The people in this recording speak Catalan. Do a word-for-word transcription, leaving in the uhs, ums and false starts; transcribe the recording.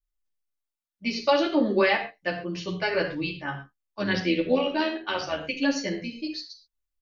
Disposa d'un web de consulta gratuïta, on es divulguen els articles científics